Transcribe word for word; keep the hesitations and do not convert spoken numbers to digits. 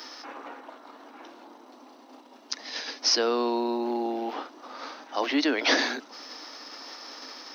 So, how's you doing?